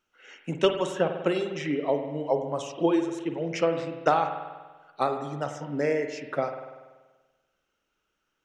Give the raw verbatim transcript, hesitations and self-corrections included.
Então você aprende algum, algumas coisas que vão te ajudar ali na fonética,